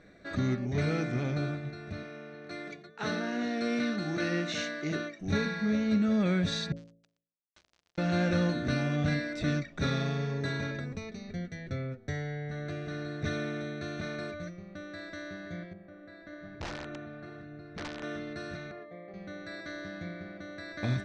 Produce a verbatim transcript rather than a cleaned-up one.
good weather. I wish it would rain or snow. I don't want to go.